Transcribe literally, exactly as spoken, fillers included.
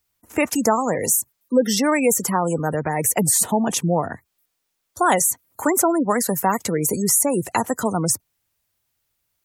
fifty dollars, luxurious Italian leather bags, and so much more. Plus, Quince only works with factories that use safe, ethical, and responsible